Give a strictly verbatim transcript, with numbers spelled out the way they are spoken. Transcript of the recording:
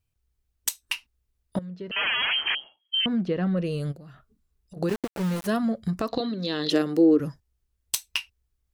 Omugyera muraingwa ogurikugumizamu mpaka omu nyanja mbuuro.